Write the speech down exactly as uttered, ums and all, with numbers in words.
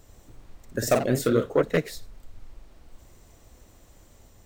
the subinsulae cortex.